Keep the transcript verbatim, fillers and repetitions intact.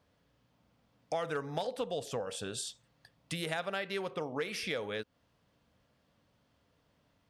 Are there multiple sources? Do you have an idea what the ratio is?